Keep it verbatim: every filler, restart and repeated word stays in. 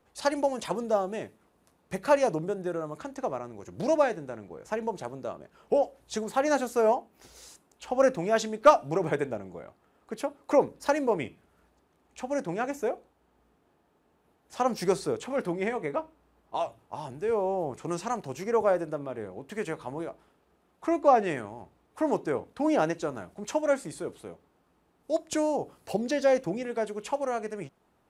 살인범은 잡은 다음에 베카리아 논변대로라면 칸트가 말하는 거죠. 물어봐야 된다는 거예요. 살인범 잡은 다음에 어? 지금 살인하셨어요? 처벌에 동의하십니까? 물어봐야 된다는 거예요. 그렇죠? 그럼 살인범이 처벌에 동의하겠어요? 사람 죽였어요. 처벌 동의해요, 걔가? 아, 아, 안 돼요. 저는 사람 더 죽이러 가야 된단 말이에요. 어떻게 제가 감옥에 가... 그럴 거 아니에요. 그럼 어때요? 동의 안 했잖아요. 그럼 처벌할 수 있어요, 없어요? 없죠. 범죄자의 동의를 가지고 처벌을 하게 되면